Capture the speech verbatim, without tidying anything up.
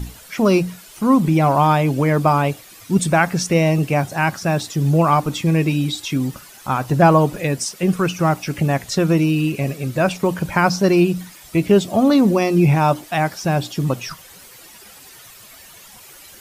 actually through B R I, whereby Uzbekistan gets access to more opportunities to uh, develop its infrastructure connectivity and industrial capacity, because only when you have access to mature